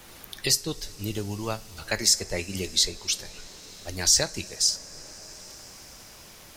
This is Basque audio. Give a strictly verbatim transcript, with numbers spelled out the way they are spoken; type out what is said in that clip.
Ez dut nire burua bakarrizketa egile gisa ikusten, baina zergatik ez?